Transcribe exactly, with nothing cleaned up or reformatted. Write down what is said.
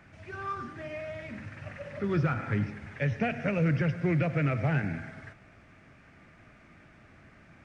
Excuse me. Who was that, Pete? It's that fellow who just pulled up in a van.